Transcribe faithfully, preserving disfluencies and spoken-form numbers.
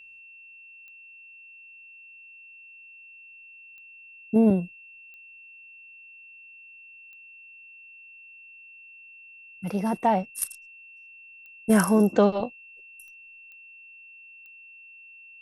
うん。ありがたい。いや、本当。